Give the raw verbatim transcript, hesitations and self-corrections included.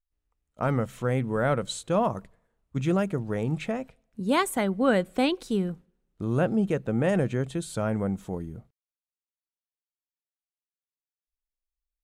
I'm afraid we're out of stock. Would you like a rain check? Yes, I would. Thank you. Let me get the manager to sign one for you.